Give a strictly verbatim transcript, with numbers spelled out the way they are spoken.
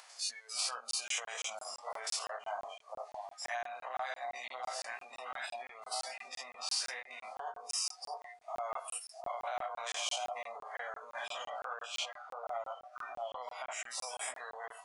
to certain situations or certain challenges. And what I think the U S and the International do is continue to state the importance of, of that relationship being repaired and to encourage uh, both countries to figure with